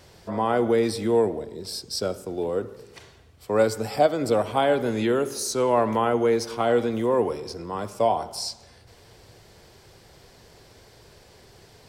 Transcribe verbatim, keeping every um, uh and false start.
My ways your ways, saith the Lord. For as the heavens are higher than the earth, so are my ways higher than your ways, and my thoughts